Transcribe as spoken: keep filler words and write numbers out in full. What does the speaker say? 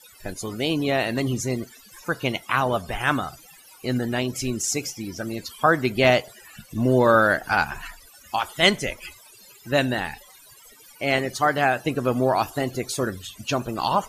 Pennsylvania, and then he's in frickin' Alabama in the nineteen sixties. I mean, it's hard to get more uh, authentic than that. And it's hard to have, think of a more authentic sort of jumping off